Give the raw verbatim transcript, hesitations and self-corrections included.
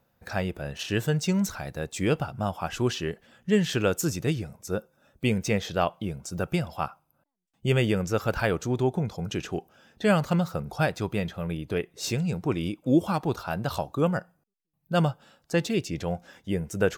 看一本十分精彩的绝版漫画书时，认识了自己的影子，并见识到影子的变化。因为影子和他有诸多共同之处，这让他们很快就变成了一对形影不离、无话不谈的好哥们儿。那么在这集中，影子的